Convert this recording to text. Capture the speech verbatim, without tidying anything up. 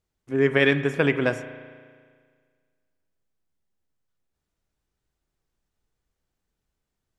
Diferentes películas.